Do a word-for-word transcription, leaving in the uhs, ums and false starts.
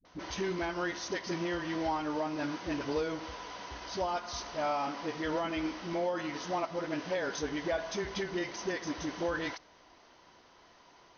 two memory sticks in here, you want to run them into blue slots. Um, if you're running more, you just want to put them in pairs. So if you've got two two gig sticks and two four gig